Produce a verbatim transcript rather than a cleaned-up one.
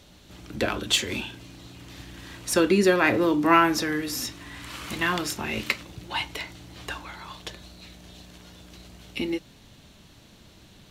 Dollar Tree. So these are like little bronzers, and I was like, what the world? And it